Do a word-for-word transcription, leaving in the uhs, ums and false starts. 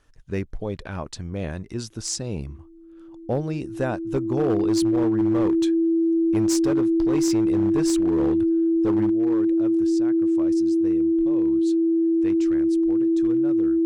they point out to man is the same, only that the goal is more remote. Instead of placing in this world the reward of the sacrifices they impose, they transport it to another.